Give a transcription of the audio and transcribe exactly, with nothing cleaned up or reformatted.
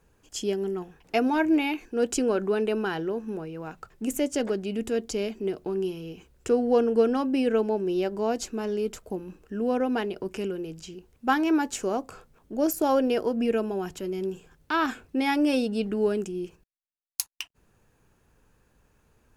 chieng'no. E morne noting'o duonde malo moywak. Gi sechego ji duto te ne ong'eye. To wuon go nobiro momiye goch malit kuom luoro mane okelo ne ji. Bang'e machuok, Goswaw ne obiro mowachone ni, ah, ne ang'eyi gi duondi.